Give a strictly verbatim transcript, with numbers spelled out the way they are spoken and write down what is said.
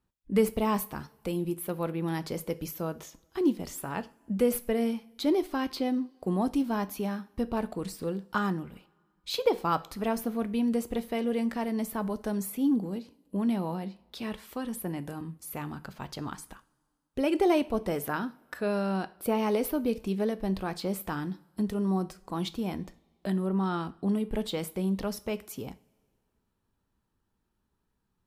Despre asta te invit să vorbim în acest episod aniversar, despre ce ne facem cu motivația pe parcursul anului. Și de fapt vreau să vorbim despre feluri în care ne sabotăm singuri, uneori chiar fără să ne dăm seama că facem asta. Plec de la ipoteza că ți-ai ales obiectivele pentru acest an într-un mod conștient, în urma unui proces de introspecție.